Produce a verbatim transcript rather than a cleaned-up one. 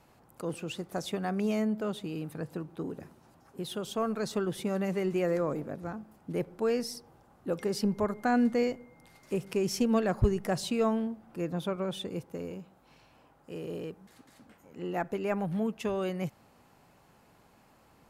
con sus estacionamientos y infraestructura. Esas son resoluciones del día de hoy, ¿verdad? Después, lo que es importante es que hicimos la adjudicación, que nosotros este, eh, la peleamos mucho en este